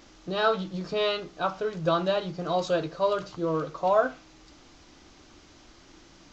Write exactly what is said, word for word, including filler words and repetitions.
Now you can, after you've done that, you can also add a color to your car.